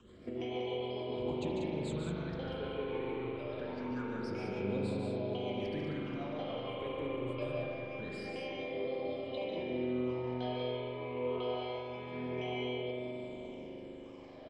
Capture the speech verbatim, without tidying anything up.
Escuché que me suena de café dos y estoy conectado a Fuente Guzmán tres.